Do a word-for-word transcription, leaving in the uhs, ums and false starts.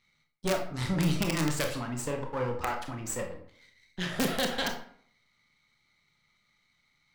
Yep, meeting in the reception line instead of oil part twenty-seven.